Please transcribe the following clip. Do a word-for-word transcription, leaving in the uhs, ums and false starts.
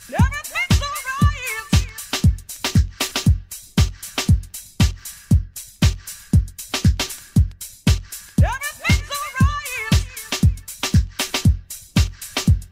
Everything's alright. Everything's alright.